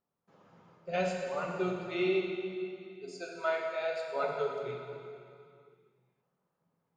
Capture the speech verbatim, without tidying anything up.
Test one, two, three. This is my test one, two, three.